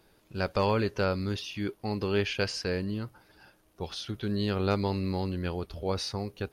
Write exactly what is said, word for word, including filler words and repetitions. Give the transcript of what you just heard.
La parole est à Monsieur André Chassaigne, pour soutenir l'amendement numéro trois cent quatorze.